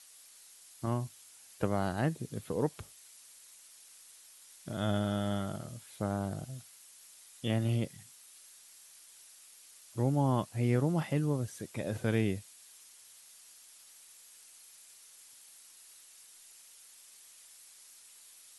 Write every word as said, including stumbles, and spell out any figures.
اه، طب عادي في اوروبا. آه ف يعني روما، هي روما حلوة بس كأثرية.